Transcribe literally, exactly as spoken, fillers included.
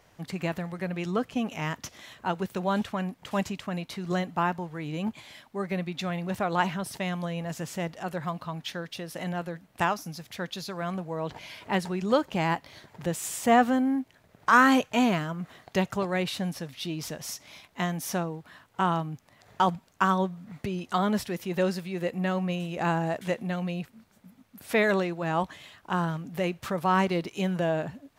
together. And we're going to be looking at, uh, with the twenty twenty-two Lent Bible reading, we're going to be joining with our Lighthouse family and, as I said, other Hong Kong churches and other thousands of churches around the world as we look at the seven I am declarations of Jesus. And so um, I'll, I'll be honest with you, those of you that know me, uh, that know me fairly well, um, they provided in the